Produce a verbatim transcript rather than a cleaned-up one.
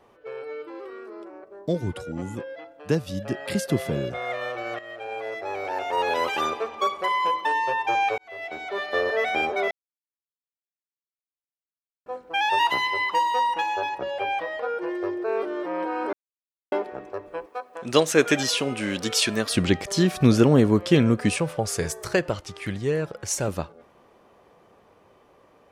On retrouve David Christoffel. Dans cette édition du Dictionnaire subjectif, nous allons évoquer une locution française très particulière, ça va.